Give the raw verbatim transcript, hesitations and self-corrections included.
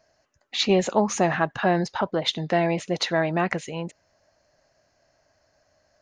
She has also had poems published in various literary magazines.